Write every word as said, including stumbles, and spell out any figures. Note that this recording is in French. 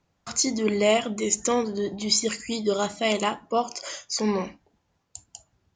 Une partie de l'aire des stands du circuit de Rafaela porte son nom.